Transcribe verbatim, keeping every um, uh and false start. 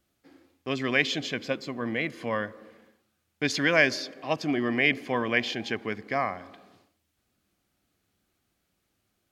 Those relationships, that's what we're made for. But it's to realize, ultimately, we're made for a relationship with God.